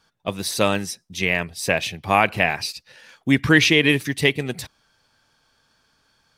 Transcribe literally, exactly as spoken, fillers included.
of the Suns Jam Session podcast. We appreciate it if you're taking the time